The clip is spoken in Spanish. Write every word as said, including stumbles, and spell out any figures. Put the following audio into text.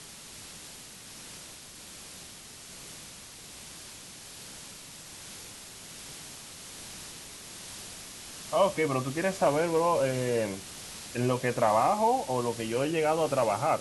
Ah, ok, pero tú quieres saber, bro, eh, en lo que trabajo o lo que yo he llegado a trabajar.